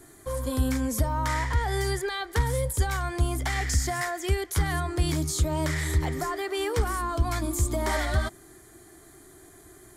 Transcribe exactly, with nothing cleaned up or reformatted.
Things are, I lose my balance on these eggshells. You tell me to tread, I'd rather be wild one instead.